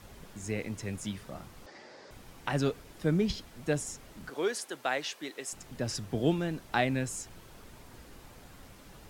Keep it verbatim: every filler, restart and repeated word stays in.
sehr intensiv war. Also für mich das größte Beispiel ist das Brummen eines